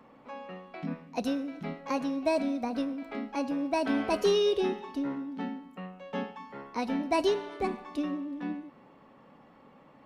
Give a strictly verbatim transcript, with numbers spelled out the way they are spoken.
A do, a do ba do ba do, a do ba do ba do do do, a do ba do ba do.